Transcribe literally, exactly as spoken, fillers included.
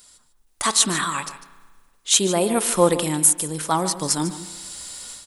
Touch my heart. She laid her foot against Gillyflower's bosom.